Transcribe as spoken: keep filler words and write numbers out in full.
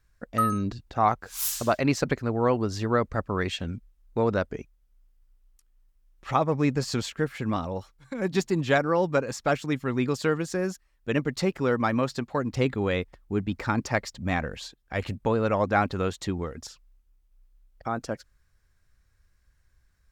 and talk about any subject in the world with zero preparation, what would that be? Probably the subscription model, just in general, but especially for legal services. But in particular, my most important takeaway would be context matters. I could boil it all down to those two words. Context